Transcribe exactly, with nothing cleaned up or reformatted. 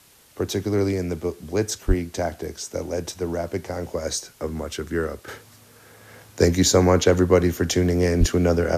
particularly in the blitzkrieg tactics that led to the rapid conquest of much of Europe. Thank you so much, everybody, for tuning in to another episode.